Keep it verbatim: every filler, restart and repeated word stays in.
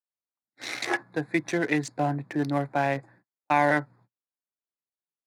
The feature is bounded to the north by Our